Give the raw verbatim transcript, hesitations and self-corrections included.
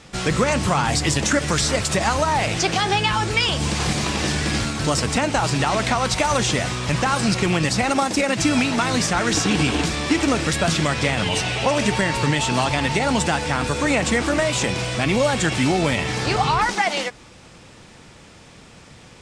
The grand prize is a trip for six to L A to come hang out with me. Plus a ten thousand dollar college scholarship. And thousands can win this Hannah Montana two Meet Miley Cyrus C D. You can look for specially marked Danimals, or with your parents' permission, log on to Danimals dot com for free entry information. Many will enter, few will win. You are ready to...